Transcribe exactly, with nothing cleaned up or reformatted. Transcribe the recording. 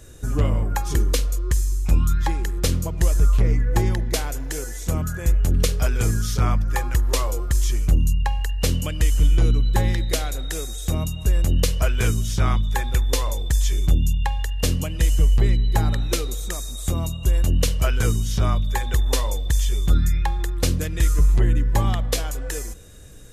Roll to. Yeah, my brother K Will got a little something, a little something to roll to. My nigga Little Dave got a little something, a little something to roll to. My nigga Rick got a little something, something, a little something to roll to. That nigga Pretty Rob got a little